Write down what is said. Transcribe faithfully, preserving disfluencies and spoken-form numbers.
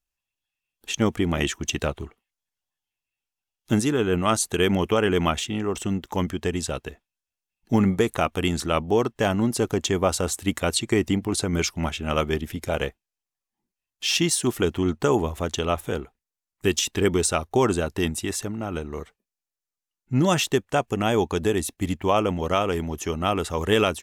Și ne oprim aici cu citatul. În zilele noastre, motoarele mașinilor sunt computerizate. Un bec aprins la bord te anunță că ceva s-a stricat și că e timpul să mergi cu mașina la verificare. Și sufletul tău va face la fel. Deci trebuie să acorzi atenție semnalelor. Nu aștepta până ai o cădere spirituală, morală, emoțională sau relațională